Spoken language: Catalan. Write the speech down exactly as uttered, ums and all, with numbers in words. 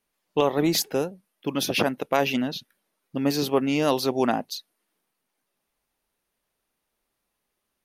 La revista, d'unes seixanta pàgines, només es venia als abonats.